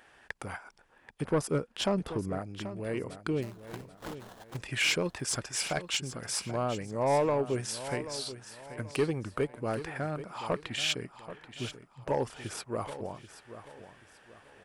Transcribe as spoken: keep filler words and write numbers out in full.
that it was a gentlemanly way of doing, and he showed his satisfaction by smiling all over his face and giving the big white hand a hearty shake with both his rough ones.